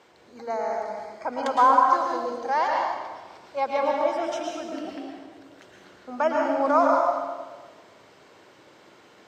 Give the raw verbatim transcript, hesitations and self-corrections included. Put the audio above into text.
il cammino basso, quindi tre, e abbiamo preso il cinque B, un bel muro